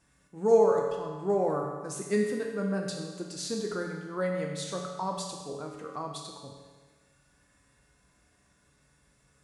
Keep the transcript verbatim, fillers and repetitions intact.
Roar upon roar, as the infinite momentum of the disintegrating uranium struck obstacle after obstacle.